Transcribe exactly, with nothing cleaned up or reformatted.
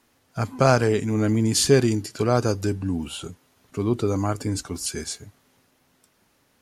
Appare in una miniserie intitolata "The Blues", prodotta da Martin Scorsese.